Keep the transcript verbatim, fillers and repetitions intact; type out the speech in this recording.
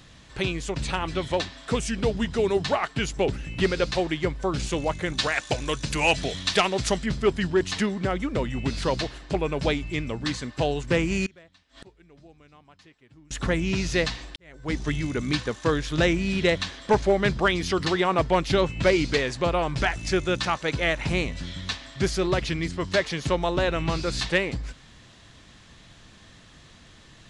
Paying some time to vote, cause you know we gonna rock this boat. Give me the podium first so I can rap on the double. Donald Trump, you filthy rich dude, now you know you in trouble. Pulling away in the recent polls, baby. Putting a woman on my ticket who's crazy. Can't wait for you to meet the first lady. Performing brain surgery on a bunch of babies. But I'm um, back to the topic at hand. This election needs perfection, so I'ma let them understand.